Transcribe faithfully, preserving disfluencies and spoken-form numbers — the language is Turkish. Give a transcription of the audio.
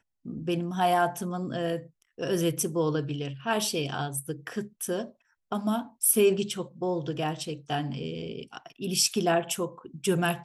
Benim hayatımın e, özeti bu olabilir. Her şey azdı, kıttı ama sevgi çok boldu gerçekten. E, ilişkiler çok cömert